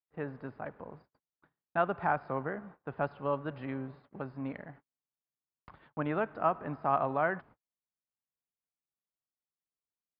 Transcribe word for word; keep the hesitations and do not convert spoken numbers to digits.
his disciples. Now the Passover, the festival of the Jews, was near. When he looked up and saw a large